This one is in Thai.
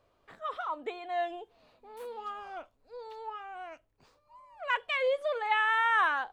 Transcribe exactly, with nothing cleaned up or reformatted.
ขอหอมทีนึงรักแกที่สุดเลยอ่ะ